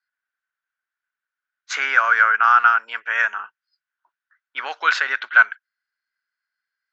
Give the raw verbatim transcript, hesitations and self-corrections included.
Sí, obvio, no, no, ni en pedo, no. ¿Y vos cuál sería tu plan?